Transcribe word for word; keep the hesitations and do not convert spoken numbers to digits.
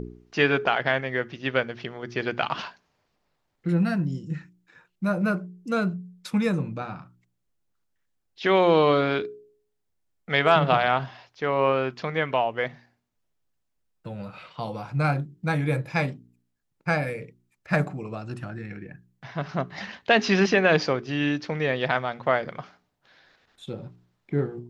接着打开那个笔记本的屏幕接着打。不是，那你那那那充电怎么办啊？就没办法呀，就充电宝呗。懂了，好吧，那那有点太太太苦了吧？这条件有点。但其实现在手机充电也还蛮快的嘛。是，就是